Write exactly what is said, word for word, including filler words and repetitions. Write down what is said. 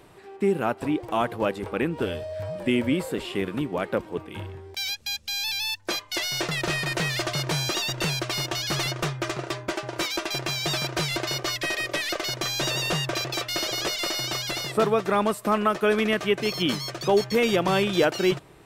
ते रात्री आठ वाजेपर्यंत देवीस शेरनी वाटप होते. सर्व ग्रामस्थांना कळविण्यात येते की कवठे यमाई यात्रे